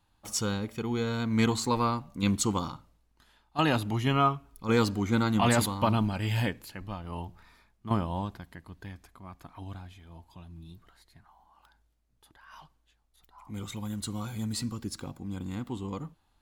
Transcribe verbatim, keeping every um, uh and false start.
kterou je Miroslava Němcová. Alias Božena. Alias Božena Němcová. Alias Pana Marie třeba, jo. No jo, tak jako to je taková ta aura, že jo, kolem ní prostě, no, ale co dál, co dál. Miroslava Němcová je mi sympatická poměrně, pozor.